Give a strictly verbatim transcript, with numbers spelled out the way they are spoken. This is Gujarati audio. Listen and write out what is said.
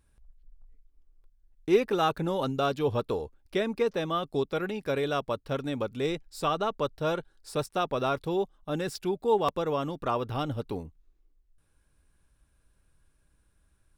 એક લાખનો અંદાજો હતો કેમ કે તેમાં કોતરણી કરેલા પથ્થરને બદલે સાદા પથ્થર, સસ્તા પદાર્થો અને સ્ટુકો વાપરવાનું પ્રાવધાન હતું.